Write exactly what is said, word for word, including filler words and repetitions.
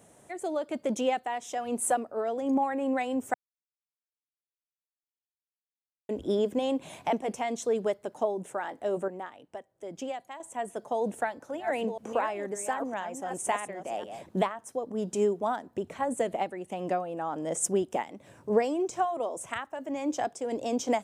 Here's a look at the D F S showing some early morning rain from evening and potentially with the cold front overnight. But the G F S has the cold front clearing prior to sunrise on Saturday. That's what we do want because of everything going on this weekend. Rain totals half of an inch up to an inch and a